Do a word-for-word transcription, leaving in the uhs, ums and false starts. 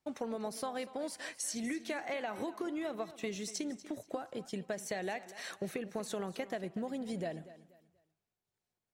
Pour le moment sans réponse. Si Lucas L a reconnu avoir tué Justine, pourquoi est-il passé à l'acte? On fait le point sur l'enquête avec Maureen Vidal.